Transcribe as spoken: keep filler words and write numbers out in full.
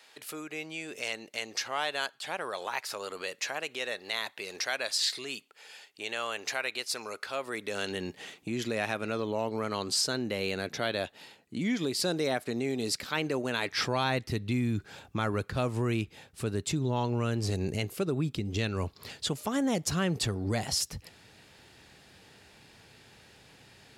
food in you, and and try not try to relax a little bit, try to get a nap in, try to sleep, you know, and try to get some recovery done. And usually I have another long run on Sunday, and I try to usually Sunday afternoon is kind of when I try to do my recovery for the two long runs and and for the week in general. So find that time to rest.